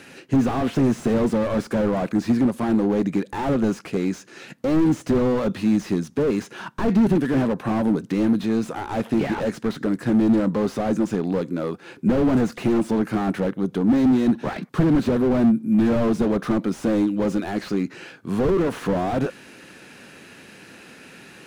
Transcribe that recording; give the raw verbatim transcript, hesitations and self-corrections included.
He's obviously, his sales are, are skyrocketing, so he's going to find a way to get out of this case and still appease his base. I do think they're going to have a problem with damages. I, I think yeah. the experts are going to come in there on both sides and say, look, no, no one has canceled a contract with Dominion. Right. Pretty much everyone knows that what Trump is saying wasn't actually voter fraud.